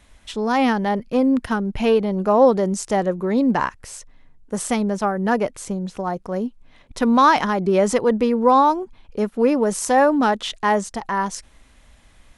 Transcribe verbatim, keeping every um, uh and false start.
land and income paid in gold instead of greenbacks, the same as our nuggets seems likely. To my ideas, it would be wrong if we was so much as to ask